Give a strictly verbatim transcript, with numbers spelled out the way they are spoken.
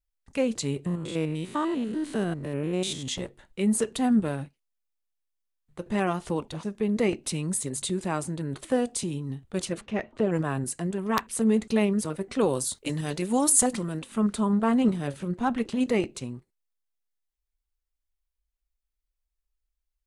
Katie and Jamie finally confirmed their relationship in September. The pair are thought to have been dating since two thousand thirteen, but have kept their romance under wraps amid claims of a clause in her divorce settlement from Tom banning her from publicly dating.